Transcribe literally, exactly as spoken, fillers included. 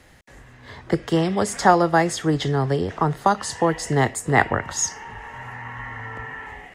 The game was televised regionally on Fox Sports Net's networks.